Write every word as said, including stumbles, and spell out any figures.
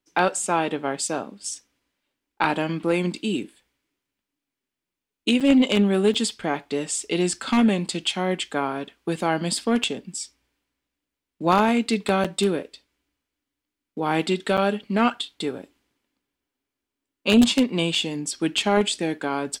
outside of ourselves. Adam blamed Eve. Even in religious practice, it is common to charge God with our misfortunes. Why did God do it? Why did God not do it? Ancient nations would charge their gods